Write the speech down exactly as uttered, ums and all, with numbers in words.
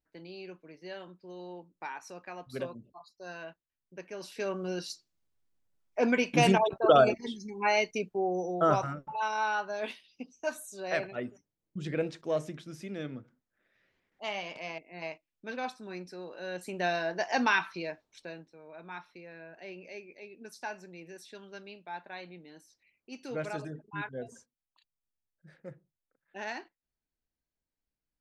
De Niro, por exemplo. Pá, sou aquela pessoa Grande. que gosta daqueles filmes americanos, não é? Tipo o uh-huh. Godfather, esse género. É, pá, os grandes clássicos do cinema. É, é, é. Mas gosto muito, assim, da, da a máfia, portanto, a máfia em, em, em, nos Estados Unidos. Esses filmes a mim, pá, atraem-me imenso. E tu, Gostas desse universo? Hã?